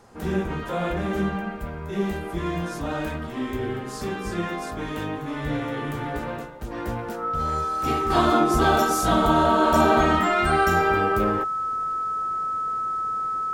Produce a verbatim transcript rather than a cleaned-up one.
Little darling, it feels like years since it's been here. Here comes the sun.